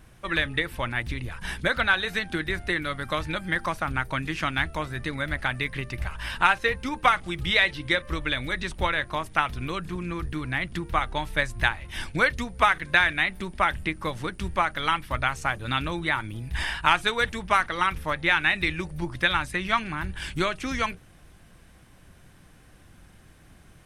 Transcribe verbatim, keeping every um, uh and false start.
problem there for Nigeria. Make gonna listen to this thing no, because not make us an a condition and cause the thing we make a day critical. I say two pack with B I G get problem. Where this quarter cost start no do no do nine two pack on first die. Where two pack die nine two pack take off. Where two pack land for that side. And I know we I mean. I say where two pack land for there and then they look book tell and say young man, you're too young.